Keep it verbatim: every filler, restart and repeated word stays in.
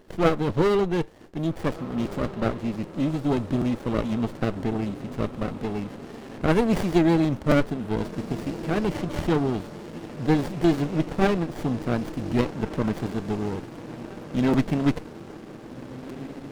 throughout the whole of the, the New Testament, when he talked about Jesus, he used the word belief a lot. You must have belief. He talked about belief. And I think this is a really important verse because it kind of should show us there's, there's a requirement sometimes to get the promises of the Lord. You know, we can... We can